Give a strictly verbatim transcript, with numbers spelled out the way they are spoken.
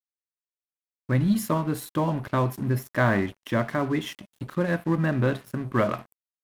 When he saw the storm clouds in the sky, Jaka wished he could have remembered his umbrella.